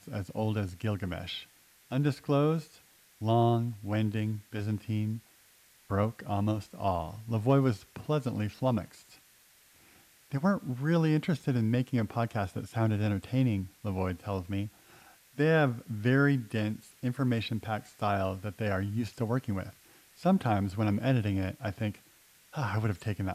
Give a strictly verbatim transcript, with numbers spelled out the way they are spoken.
as old as Gilgamesh. Undisclosed, long, wending, Byzantine, broke almost all. Lavoie was pleasantly flummoxed. They weren't really interested in making a podcast that sounded entertaining, Lavoie tells me. They have very dense, information-packed style that they are used to working with. Sometimes when I'm editing it, I think, oh, I would have taken that